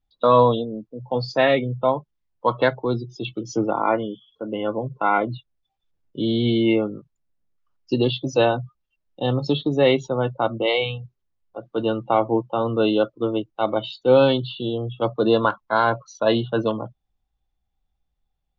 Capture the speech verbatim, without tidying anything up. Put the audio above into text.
estão e não, não conseguem. Então, qualquer coisa que vocês precisarem, fica bem à vontade. E se Deus quiser, é, mas se Deus quiser aí, você vai estar bem, vai podendo estar voltando aí, a aproveitar bastante, a gente vai poder marcar, sair, fazer uma.